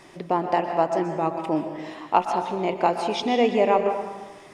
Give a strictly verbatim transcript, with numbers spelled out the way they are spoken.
բանտարկված են Բաքվում։ Արցախի ներկայացուցիչները եռաբաց